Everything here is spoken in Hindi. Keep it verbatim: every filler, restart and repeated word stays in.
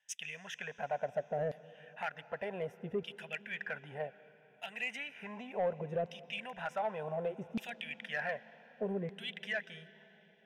इसके लिए मुश्किलें पैदा कर सकता है। हार्दिक पटेल ने इस्तीफे की खबर ट्वीट कर दी है। अंग्रेजी, हिंदी और गुजराती तीनों भाषाओं में उन्होंने इस्तीफा ट्वीट किया है। उन्होंने ट्वीट किया कि